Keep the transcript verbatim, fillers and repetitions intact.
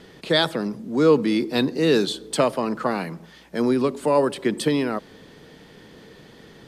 Catherine will be and is tough on crime, and we look forward to continuing our